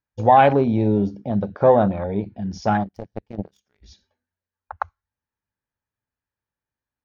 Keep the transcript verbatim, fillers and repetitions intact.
is widely used in the culinary and scientific industries.